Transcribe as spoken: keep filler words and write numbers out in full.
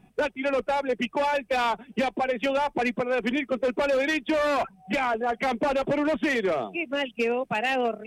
la tiró notable, picó alta y apareció Gaspari para definir contra el palo derecho. Gana Campana por uno cero. Qué mal quedó parado